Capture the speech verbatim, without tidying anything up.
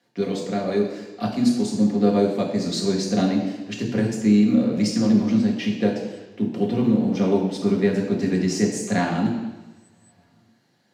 čo rozprávajú, akým spôsobom podávajú fakty zo svojej strany. Ešte predtým vy ste mali možnosť aj čítať tú podrobnú obžalobu, skoro viac ako deväťdesiat strán.